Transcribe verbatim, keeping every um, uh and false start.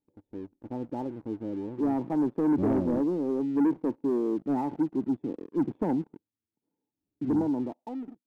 Daar gaan we het dadelijk nog even hebben. Hoor. Ja, we gaan het zo meteen over hebben. Wellicht dat, uh, nou ja goed, het is uh, interessant. De man aan de andere